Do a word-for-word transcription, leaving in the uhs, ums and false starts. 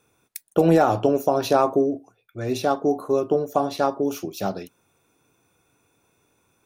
东亚东方虾蛄为虾蛄科东方虾蛄属下的一个种。